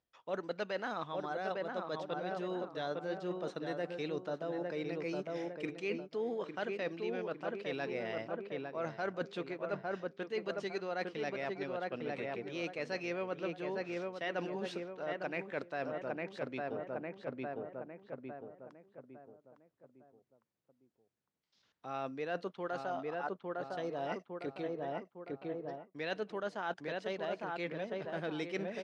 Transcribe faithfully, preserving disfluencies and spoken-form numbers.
और मतलब है ना और हमारा मतलब है ना मतलब बचपन में हमारा जो मतलब बचपन ज्यादातर में जो जो पसंदीदा ज्यादातर खेल जो होता था वो पसंदीदा कहीं ना खेल कहीं होता था वो कहीं ना क्रिकेट कहीं तो हर क्रिकेट तो फैमिली में मतलब हर खेला फैमिली गया में है। मतलब खेला और गया हर है बच्चों के और मतलब हर बच्चों के प्रत्येक बच्चे मतलब के द्वारा खेला प्रत्येक गया है बच्चे के अपने द्वारा बचपन में खेला गया क्रिकेट। अपने ये एक बचपन ऐसा में गेम है क्रिकेट। ये मतलब एक जो ऐसा गेम है शायद मतलब हमको जो शायद हमको कनेक्ट करता है मतलब कनेक्ट सभी करता है को। मतलब कनेक्ट सभी को कनेक्ट सभी को कनेक्ट सभी को कनेक्ट सभी को सभी को। आ, मेरा तो थोड़ा सा आ, मेरा तो थोड़ा सा अच्छा ही रहा मेरा है तो थोड़ा सा ही क्रिकेट रहा में। है क्रिकेट में। मेरा तो थोड़ा सा हाथ मेरा कच्चा तो ही रहा थोड़ा है सा हाथ क्रिकेट कच्चा ही रहा है में क्रिकेट लेकिन में